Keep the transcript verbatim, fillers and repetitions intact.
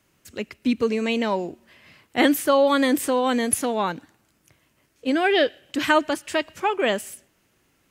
like people you may know, and so on and so on and so on. In order to help us track progress,